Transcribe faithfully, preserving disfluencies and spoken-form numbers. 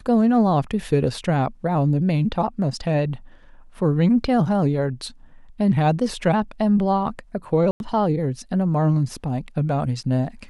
going aloft to fit a strap round the main topmast head for ringtail halyards, and had the strap and block a coil of halyards and a marlin spike about his neck.